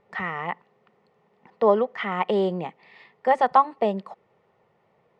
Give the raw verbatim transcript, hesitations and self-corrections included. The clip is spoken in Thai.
ค้าตัวลูกค้าเองเนี่ยก็จะต้องเป็น